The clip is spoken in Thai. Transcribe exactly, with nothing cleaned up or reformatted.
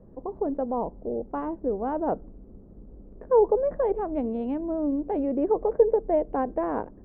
เขาก็ควรจะบอกกูป่ะหรือว่าแบบเขาก็ไม่เคยทำอย่างนี้ไงมึงแต่อยู่ดีเขาก็ขึ้นสเตตัสอ่ะ